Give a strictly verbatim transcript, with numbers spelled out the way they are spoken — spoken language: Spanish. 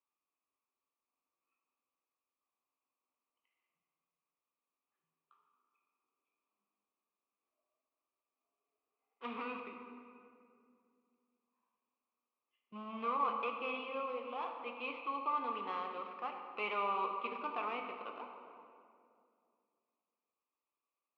No, he querido verla. Sé que estuvo como nominada al Oscar, pero ¿quieres contarme de qué trata?